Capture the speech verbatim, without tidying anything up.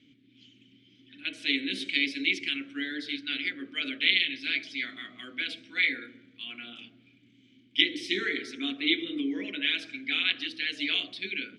And I'd say in this case, in these kind of prayers, he's not here, but Brother Dan is actually our, our, our best prayer on uh, getting serious about the evil in the world and asking God, just as he ought to, to